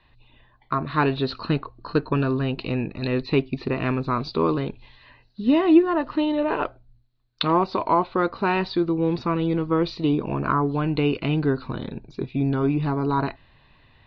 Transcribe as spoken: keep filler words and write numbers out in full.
um, how to just click click on the link and, and it'll take you to the Amazon store link. Yeah, you got to clean it up. I also offer a class through the Womb Sauna University on our one-day anger cleanse. If you know you have a lot of